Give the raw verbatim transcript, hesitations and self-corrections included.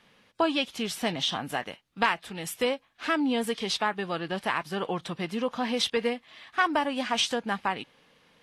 با یک تیر سه نشان زده و تونسته هم نیاز کشور به واردات ابزار ارتوپدی رو کاهش بده، هم برای هشتاد نفر